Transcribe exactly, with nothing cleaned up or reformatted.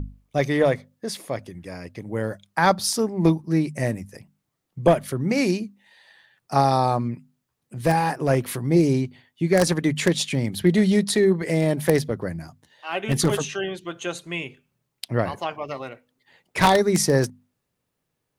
Like you're like, this fucking guy can wear absolutely anything. But for me, um, that like for me, you guys ever do Twitch streams? We do YouTube and Facebook right now. I do and Twitch so for, streams, but just me. Right. I'll talk about that later. Kylie says,